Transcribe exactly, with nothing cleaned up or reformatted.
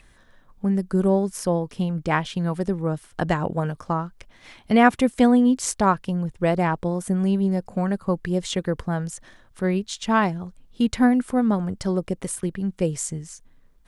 when the good old soul came dashing over the roof about one o'clock, and after filling each stocking with red apples and leaving a cornucopia of sugar plums for each child, he turned for a moment to look at the sleeping faces.